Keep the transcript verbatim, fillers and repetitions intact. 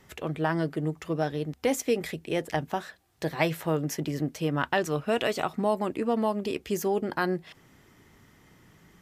und lange genug drüber reden. Deswegen kriegt ihr jetzt einfach drei Folgen zu diesem Thema. Also hört euch auch morgen und übermorgen die Episoden an.